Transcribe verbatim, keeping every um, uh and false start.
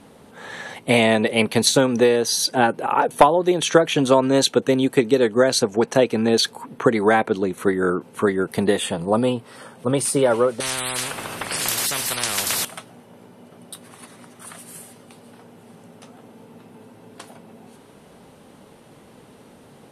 and and consume this. Uh, I follow the instructions on this, but then you could get aggressive with taking this pretty rapidly for your for your condition. Let me let me see. I wrote down something else.